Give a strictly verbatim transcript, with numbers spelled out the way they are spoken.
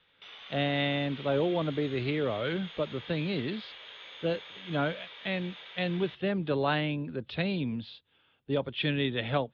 and they all want to be the hero. But the thing is that, you know, and and with them delaying the teams the opportunity to help